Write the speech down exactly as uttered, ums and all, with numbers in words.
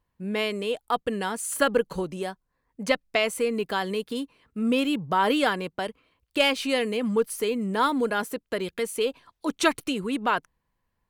میں نے اپنا صبر کھو دیا جب پیسے نکالنے کی میری باری آنے پر کیشیئر نے مجھ سے نامناسب طریقے سے اچٹتی ہوئی بات کی۔